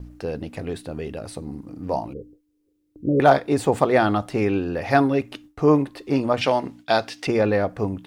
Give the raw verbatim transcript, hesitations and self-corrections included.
ni kan lyssna vidare som vanligt. Maila i så fall gärna till henrik punkt ingvarsson at telia punkt